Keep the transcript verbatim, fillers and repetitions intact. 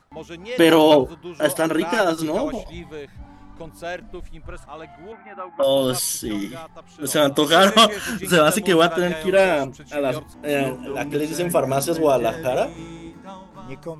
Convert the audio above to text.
Może nie Pero bardzo dużo están ricas, ¿no? Concertos, imprez, ale głównie dał oh, sí. Se me antojaron. Se me hace que voy a tener que ir a, a las, eh, a que les dicen farmacias Guadalajara.